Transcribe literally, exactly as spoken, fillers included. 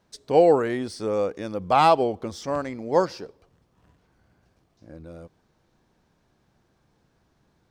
stories uh, in the Bible concerning worship. And uh,